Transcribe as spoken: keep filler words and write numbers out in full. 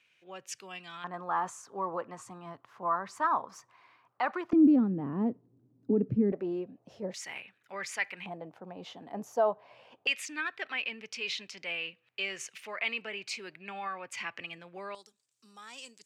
what's going on unless we're witnessing it for ourselves. Everything beyond that would appear to be hearsay or secondhand information. And so it's not that my invitation today is for anybody to ignore what's happening in the world. My invitation